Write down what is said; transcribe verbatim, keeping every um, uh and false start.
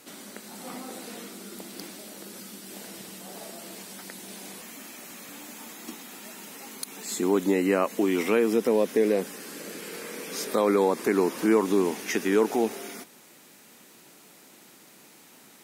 Сегодня я уезжаю из этого отеля. Ставлю отелю твердую четверку.